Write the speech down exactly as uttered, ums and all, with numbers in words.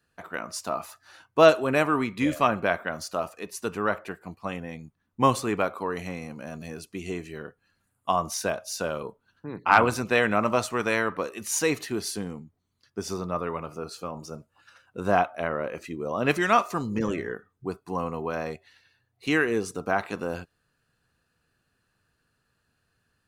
background stuff. But whenever we do yeah. find background stuff, it's the director complaining mostly about Corey Haim and his behavior on set. So hmm. I wasn't there. None of us were there, but it's safe to assume this is another one of those films in that era, if you will. And if you're not familiar with Blown Away, here is the back of the